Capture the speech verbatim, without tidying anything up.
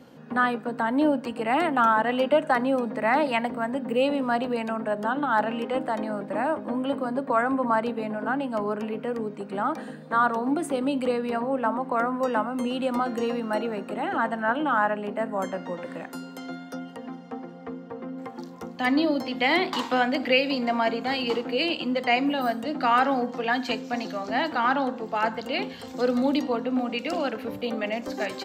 நான் இப்போ தண்ணி ஊற்றிக்கிறேன். நான் அரை லிட்டர் தண்ணி ஊற்றுறேன். எனக்கு வந்து கிரேவி மாதிரி வேணுன்றதுனால நான் அரை லிட்டர் தண்ணி ஊற்றுறேன். உங்களுக்கு வந்து குழம்பு மாதிரி வேணும்னா நீங்கள் ஒரு லிட்டர் ஊற்றிக்கலாம். நான் ரொம்ப செமி கிரேவியாகவும் இல்லாமல் குழம்பும் இல்லாமல் மீடியமாக கிரேவி மாதிரி வைக்கிறேன். அதனால் நான் அரை லிட்டர் வாட்டர் போட்டுக்கிறேன். தண்ணி ஊற்றிட்டேன். இப்போ வந்து கிரேவி இந்த மாதிரி தான் இருக்குது. இந்த டைமில் வந்து காரம் உப்புலாம் செக் பண்ணிக்கோங்க. காரம் உப்பு பார்த்துட்டு ஒரு மூடி போட்டு மூடிட்டு ஒரு ஃபிஃப்டீன் மினிட்ஸ் கழிச்சு